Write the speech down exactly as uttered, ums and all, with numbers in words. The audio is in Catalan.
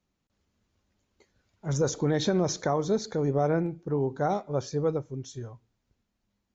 Es desconeixen les causes que li varen provocar la seva defunció.